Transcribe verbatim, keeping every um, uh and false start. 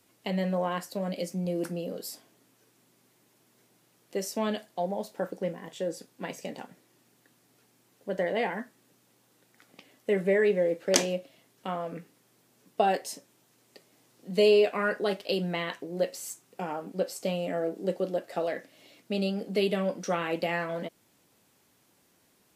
And then the last one is Nude Muse. This one almost perfectly matches my skin tone. But there they are. They're very, very pretty. Um, but they aren't like a matte lip, um, lip stain or liquid lip color. Meaning they don't dry down.